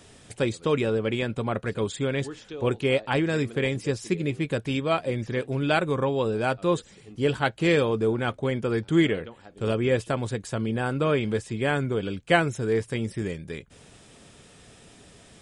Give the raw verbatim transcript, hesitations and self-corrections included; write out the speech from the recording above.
esta historia deberían tomar precauciones porque hay una diferencia significativa entre un largo robo de datos y el hackeo de una cuenta de Twitter. Todavía estamos examinando e investigando el alcance de este incidente.